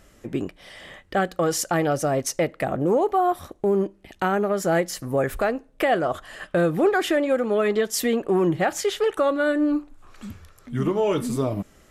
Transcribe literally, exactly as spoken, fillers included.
Das ist einerseits Edgar Nobach und andererseits Wolfgang Keller. Äh, wunderschön, Jude Moin, ihr Zwing, und herzlich willkommen. Jude Moin zusammen.